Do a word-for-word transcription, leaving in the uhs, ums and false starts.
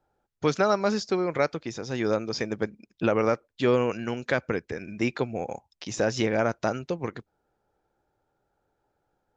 Pues nada más estuve un rato quizás ayudando, o sea, independ- la verdad yo nunca pretendí como quizás llegar a tanto porque